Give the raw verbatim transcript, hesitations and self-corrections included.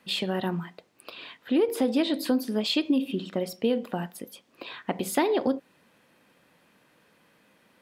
аромат. Флюид содержит солнцезащитный фильтр эс пи эф двадцать. Описание от